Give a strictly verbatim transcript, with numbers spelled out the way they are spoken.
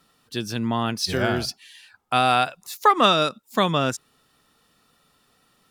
and monsters. Yeah. Uh, from a from a